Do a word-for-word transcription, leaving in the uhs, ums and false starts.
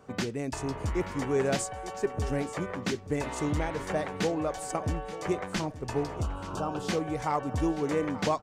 to get into. If you with us, sip a drink, you can get bent to. Matter of fact, roll up something, get comfortable. I'ma show you how we do it in Buck